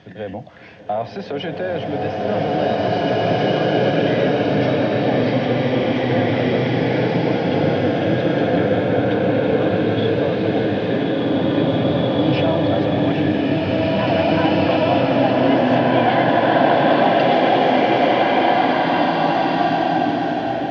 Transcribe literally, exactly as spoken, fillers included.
C'est très bon. Alors, c'est ça, j'étais, je me destinais en journaliste.